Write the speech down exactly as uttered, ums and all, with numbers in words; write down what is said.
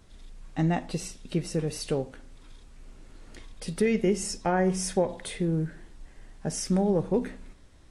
and that just gives it a stalk. To do this, I swap to a smaller hook,